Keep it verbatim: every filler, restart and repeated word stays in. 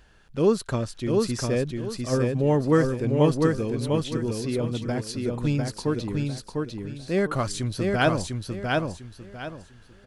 Those costumes, those he costumes, said, he are said, of more worth than most of those most you will see on the backs of the Queen's courtiers. They are costumes of battle.